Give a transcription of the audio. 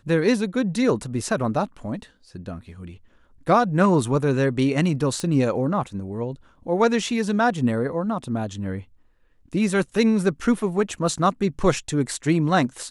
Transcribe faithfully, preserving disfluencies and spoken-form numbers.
"There is a good deal to be said on that point," said Don Quixote. "God knows whether there be any Dulcinea or not in the world, or whether she is imaginary or not imaginary. These are things the proof of which must not be pushed to extreme lengths,